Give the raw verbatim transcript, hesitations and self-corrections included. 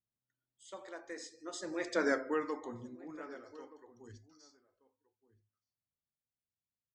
Sócrates no se muestra de acuerdo con ninguna de las dos propuestas.